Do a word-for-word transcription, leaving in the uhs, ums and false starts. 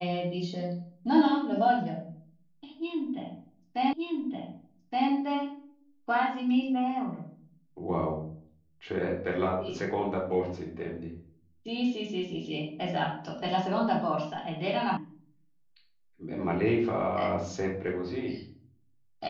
e dice no, no, lo voglio. E niente, spen- niente, spende quasi mille euro. Wow, cioè per la Sì. seconda borsa intendi? Sì, sì, sì, sì, sì, esatto, per la seconda borsa ed era una... Eh, Ma lei fa sempre così?